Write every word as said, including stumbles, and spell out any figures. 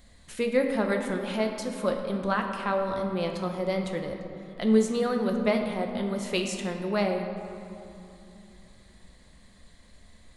Figure covered from head to foot in black cowl and mantle had entered it, and was kneeling with bent head and with face turned away.